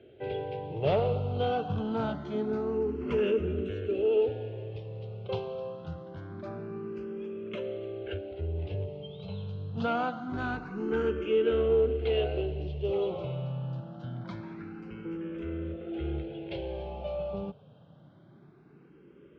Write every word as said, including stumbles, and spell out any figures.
Love like knocking on heaven's door. Knock, knock, knocking on heaven's door.